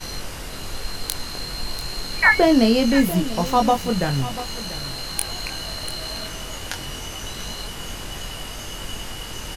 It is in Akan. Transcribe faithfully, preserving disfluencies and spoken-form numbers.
Aben na ye bezi ofabafo da no.